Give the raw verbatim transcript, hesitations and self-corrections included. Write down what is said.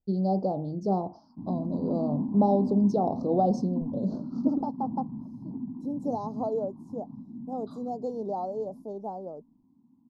应该改名叫嗯那个猫宗教和外星人。听起来好有趣。那我今天跟你聊的也非常有